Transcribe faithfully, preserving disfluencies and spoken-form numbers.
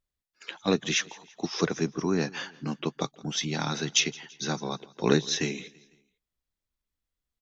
Ale když kufr vibruje, no to pak musí házeči zavolat policii.